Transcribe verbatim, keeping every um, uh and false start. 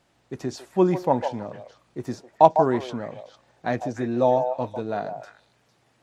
It is fully functional, it is operational, and it is the law of the land.